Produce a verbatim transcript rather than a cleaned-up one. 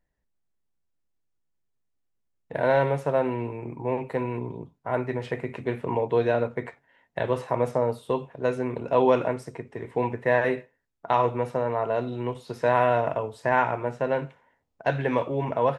يعني انا مثلا ممكن عندي مشاكل كبير في الموضوع دي على فكرة. يعني بصحى مثلا الصبح لازم الاول امسك التليفون بتاعي، اقعد مثلا على الاقل نص ساعة او ساعة مثلا قبل ما اقوم او